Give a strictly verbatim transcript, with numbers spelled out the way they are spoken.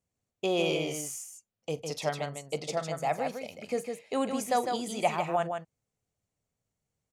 is it determines it determines everything, because it would be so easy to have one